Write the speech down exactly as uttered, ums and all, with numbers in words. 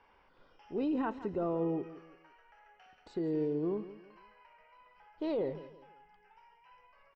We have to go to here.